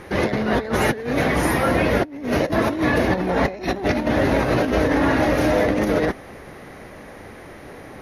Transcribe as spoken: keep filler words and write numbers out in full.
Getting real serious. I'm okay.